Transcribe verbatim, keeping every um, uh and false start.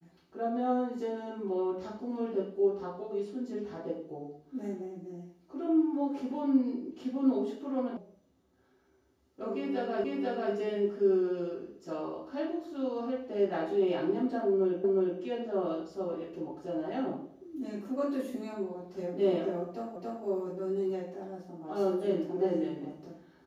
그러면 이제는 뭐 닭국물 됐고 닭고기 손질 다 됐고. 네네네. 그럼 뭐 기본 기본 오십 퍼센트는 여기에다가 여기에다가 이제 그 저 칼국수 할 때 나중에 양념장을 끼얹어서 이렇게 먹잖아요. 네, 그것도 중요한 것 같아요. 네. 어떤 어떤 거 넣느냐에 따라서 맛이 어, 네, 네, 네, 네.